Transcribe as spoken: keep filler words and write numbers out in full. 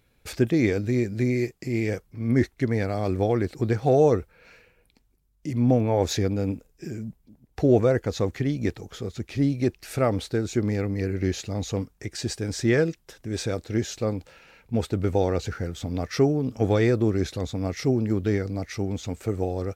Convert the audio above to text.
Efter det, det, det är mycket mer allvarligt och det har i många avseenden påverkats av kriget också. Alltså kriget framställs ju mer och mer i Ryssland som existentiellt, det vill säga att Ryssland måste bevara sig själv som nation. Och vad är då Ryssland som nation? Jo, det är en nation som förvar,